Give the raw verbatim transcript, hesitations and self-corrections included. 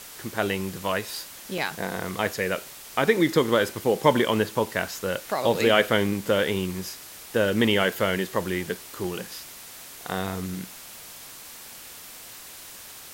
compelling device. Yeah. Um, I'd say that, I think we've talked about this before, probably on this podcast, that probably. Of the iPhone thirteens, the mini iPhone is probably the coolest. Um,